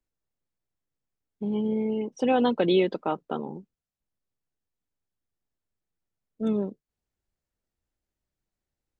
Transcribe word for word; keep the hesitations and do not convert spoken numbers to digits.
ええ、それはなんか理由とかあったの？うん。